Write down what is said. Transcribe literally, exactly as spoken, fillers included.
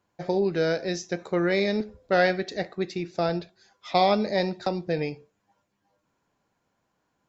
Holder is the Korean private equity fund Hahn and Company.